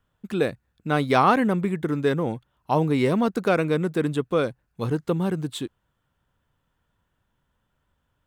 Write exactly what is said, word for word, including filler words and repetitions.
பேங்க்ல நான் யார நம்பிக்கிட்டு இருந்தேனோ அவங்க ஏமாத்துக்காரங்கன்னு தெரிஞ்சப்ப வருத்தமா இருந்துச்சு.